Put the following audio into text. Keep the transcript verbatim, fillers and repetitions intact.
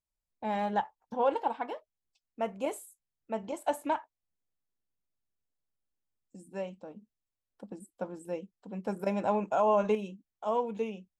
آه لا، طب هقول لك على حاجه. ما تجس ما تجس اسماء. ازاي طيب؟ طب إز... طب ازاي؟ طب انت ازاي من اول اه ليه؟ اه ليه؟